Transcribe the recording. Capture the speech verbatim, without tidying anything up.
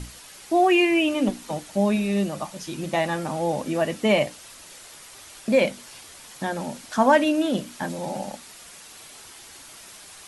こういう犬のこういうのが欲しいみたいなのを言われて、で、あの、代わりに、あの、